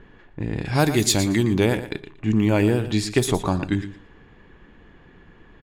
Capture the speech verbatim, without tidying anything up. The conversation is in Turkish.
Her geçen gün de dünyayı riske sokan ülke